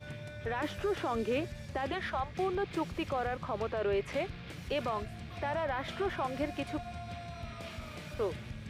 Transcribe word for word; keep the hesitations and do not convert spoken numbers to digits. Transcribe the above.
রাষ্ট্রসংঘে তাদের সম্পূর্ণ চুক্তি করার ক্ষমতা রয়েছে এবং তারা রাষ্ট্রসংঘের কিছু